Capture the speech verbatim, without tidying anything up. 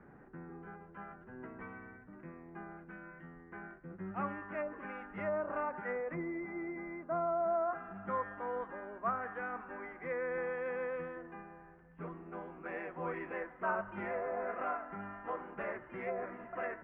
Aunque en mi tierra querida no todo vaya muy bien, yo no me voy de esta tierra donde siempre